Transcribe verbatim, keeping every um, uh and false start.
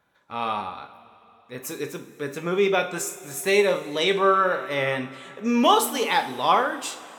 Uh, it's a, it's a it's a movie about this the state of labor and mostly at large.